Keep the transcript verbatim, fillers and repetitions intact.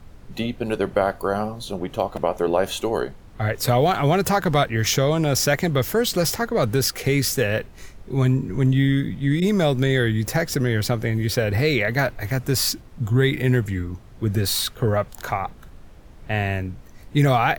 deep into their backgrounds and we talk about their life story. All right, so I want I want to talk about your show in a second, but first let's talk about this case that when when you, you emailed me or you texted me or something and you said, hey, I got I got this great interview with this corrupt cop. And, you know, I